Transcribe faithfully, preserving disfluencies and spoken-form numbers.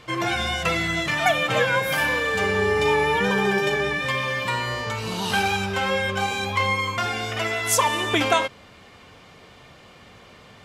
怎必得？